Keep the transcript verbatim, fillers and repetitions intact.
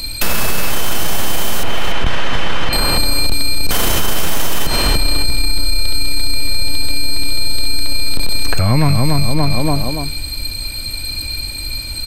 Come on, come on, come on, come on, come on.